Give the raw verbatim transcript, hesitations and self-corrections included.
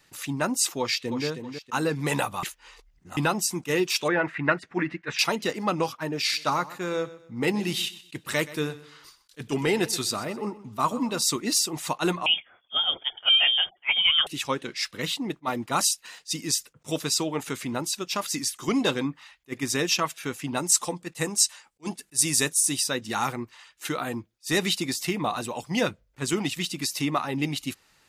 Finanzvorstände alle Männer waren. Finanzen, Geld, Steuern, Finanzpolitik, das scheint ja immer noch eine starke, männlich geprägte Domäne zu sein. Und warum das so ist und vor allem auch ich heute sprechen mit meinem Gast. Sie ist Professorin für Finanzwirtschaft, sie ist Gründerin der Gesellschaft für Finanzkompetenz und sie setzt sich seit Jahren für ein sehr wichtiges Thema, also auch mir persönlich wichtiges Thema ein, nämlich die